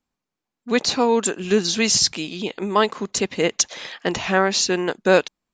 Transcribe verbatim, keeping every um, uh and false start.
Witold Luzzwiski, Michael Tippett and Harrison Burton.